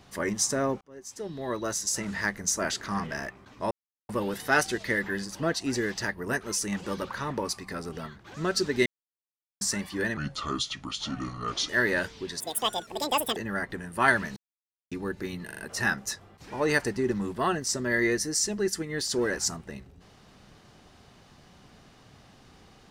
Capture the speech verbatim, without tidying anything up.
fighting style, but it's still more or less the same hack and slash combat. Although with faster characters, it's much easier to attack relentlessly and build up combos because of them. Much of the game is the same few enemy types to proceed to the next area, which is expected, but the game does attempt interactive environment, keyword being attempt. All you have to do to move on in some areas is simply swing your sword at something.